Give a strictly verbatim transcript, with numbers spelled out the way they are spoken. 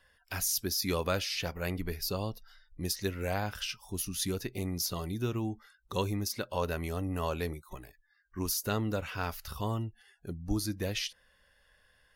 اسب سیاوش شبرنگ بهزاد مثل رخش خصوصیات انسانی داره و گاهی مثل آدمیان ناله میکنه. رستم در هفت خان بز دشت